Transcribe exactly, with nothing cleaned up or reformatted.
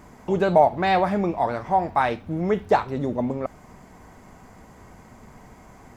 กูจะบอกแม่ว่าให้มึงออกจากห้องไปกูไม่อยากจะอยู่กับมึงหรอก